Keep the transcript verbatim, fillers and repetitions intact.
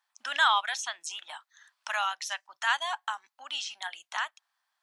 D'una obra senzilla, però executada amb originalitat